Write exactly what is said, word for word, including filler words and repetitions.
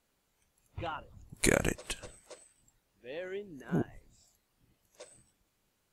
Got it. Got it. Very nice.